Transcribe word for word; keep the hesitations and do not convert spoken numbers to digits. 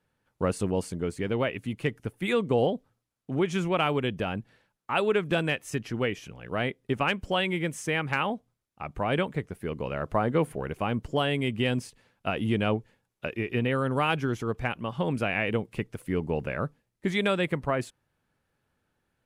Russell Wilson goes the other way. If you kick the field goal, which is what I would have done, I would have done that situationally, right? If I'm playing against Sam Howell, I probably don't kick the field goal there. I probably go for it. If I'm playing against, uh, you know, uh, an Aaron Rodgers or a Pat Mahomes, I, I don't kick the field goal there because, you know, they can price.